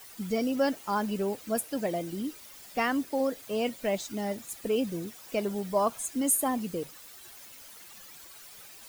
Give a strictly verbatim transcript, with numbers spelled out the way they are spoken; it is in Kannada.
ಡೆಲಿವರ್ ಆಗಿರೋ ವಸ್ತುಗಳಲ್ಲಿ ಕ್ಯಾಂಫೋರ್ ಏರ್ ಫ್ರೆಷನರ್ ಸ್ಪ್ರೇದು ಕೆಲವು ಬಾಕ್ಸ್ ಮಿಸ್ ಆಗಿದೆ.